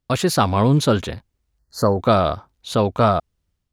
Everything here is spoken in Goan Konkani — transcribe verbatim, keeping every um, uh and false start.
अशें सांबाळून चलचें, सवका सवका